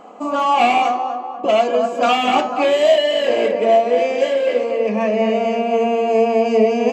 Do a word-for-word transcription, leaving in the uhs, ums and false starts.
बरसा के गए हैं।